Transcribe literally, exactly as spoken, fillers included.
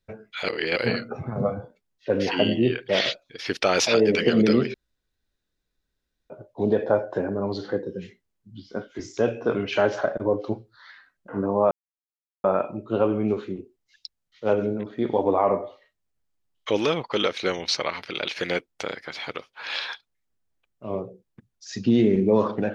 أوي أوي. عشان في يحديه. في بتاع إسحاق ده فالفيلم جامد أوي. ليه الكوميديا بتاعت هنا رمزي في حتة تانية، بالذات بالذات مش عايز حق برضه، اللي هو ممكن غبي منه فيه، غبي منه فيه وأبو العربي. والله كل أفلامه بصراحة في الألفينات كانت حلوة. اه، بس جه اللي هو اختلاف